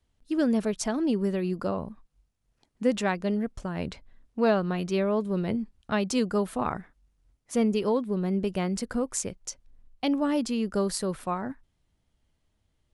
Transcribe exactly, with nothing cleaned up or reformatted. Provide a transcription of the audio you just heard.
You will never tell me whither you go." The dragon replied, "Well, my dear old woman, I do go far." Then the old woman began to coax it. "And why do you go so far?"